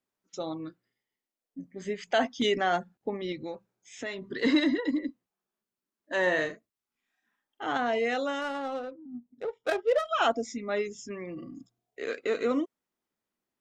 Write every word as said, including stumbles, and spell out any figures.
Zona. Inclusive tá aqui na comigo sempre. É. Ah, ela eu, é vira-lata assim, mas hum, eu, eu, eu não